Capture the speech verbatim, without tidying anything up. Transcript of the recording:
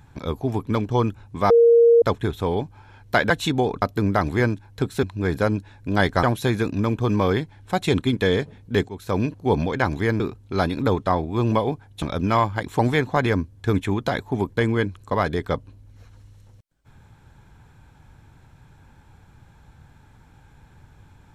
ở khu vực nông thôn và tộc thiểu số. Tại các chi bộ, từng đảng viên thực sự người dân ngày càng trong xây dựng nông thôn mới, phát triển kinh tế để cuộc sống của mỗi đảng viên là những đầu tàu gương mẫu trong ấm no hạnh phúc. Phóng viên Khoa Điểm thường trú tại khu vực Tây Nguyên có bài đề cập.